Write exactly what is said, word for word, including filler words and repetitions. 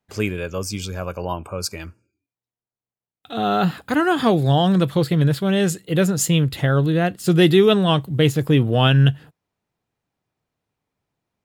completed it. Those usually have like a long post game. Uh, I don't know how long the post game in this one is. It doesn't seem terribly bad. So they do unlock basically one